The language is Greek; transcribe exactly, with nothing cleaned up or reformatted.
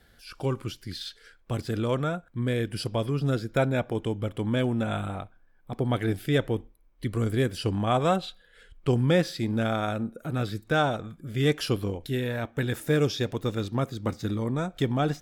στους κόλπους της Μπαρτσελώνα, με τους οπαδούς να ζητάνε από τον Μπερτομέου να απομακρυνθεί από την προεδρία της ομάδας, το Μέση να αναζητά διέξοδο και απελευθέρωση από τα δεσμά της Μπαρτσελώνα και μάλιστα